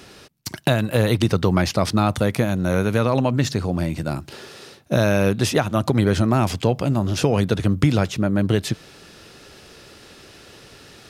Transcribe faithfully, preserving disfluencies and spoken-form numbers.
En uh, ik liet dat door mijn staf natrekken. En uh, er werden allemaal mistig omheen gedaan. Uh, dus ja, dan kom je bij zo'n avond op. En dan zorg ik dat ik een bilatje met mijn Britse...